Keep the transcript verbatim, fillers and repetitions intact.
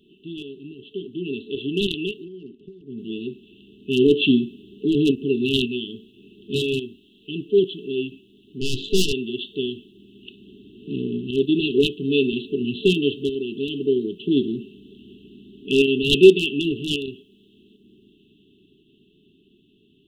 you know, start doing this. If you need a lot more carbon deal, I'll let you go ahead and put it right there. Uh, unfortunately, my son just, uh, uh, I do not recommend this, but my son just bought a Labrador Retriever, and I did not know how